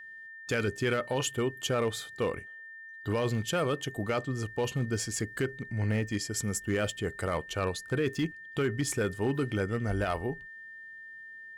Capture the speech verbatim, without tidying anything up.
Тя датира още от Чарлз втори. Това означава, че когато започнат да се секат монети с настоящия крал Чарлз трети, той би следвало да гледа наляво